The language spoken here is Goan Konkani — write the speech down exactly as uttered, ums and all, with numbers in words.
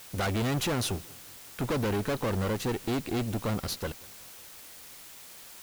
दागिन्यांचें आसूं, तुका दरेका कॉर्नराचेर एक एक दुकान आसतलें.